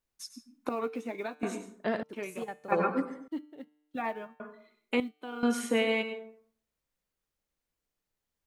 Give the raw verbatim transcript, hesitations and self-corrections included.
todo lo que sea gratis. Uh, que sí, a todo. Claro. Entonces,